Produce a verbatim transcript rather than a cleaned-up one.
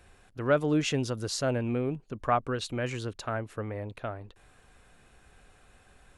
The revolutions of the sun and moon, the properest measures of time for mankind.